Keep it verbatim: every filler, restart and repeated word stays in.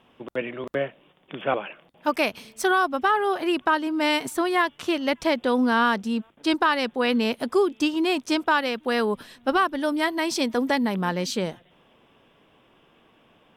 လူပဲဒီလိုပဲယူဆပါတယ်ဟုတ်ကဲ့ဆိုတော့ဘဘတို့အဲ့ဒီပါလီမန်အစိုးရခေတ်လက်ထက်တုန်းကဒီကျင်းပတဲ့ပွဲနဲ့အခုဒီနေ့ကျင်းပတဲ့ပွဲကိုဘဘဘယ်လိုများနှိုင်းယှဉ်သုံးသပ်နိုင်ပါလဲရှင့်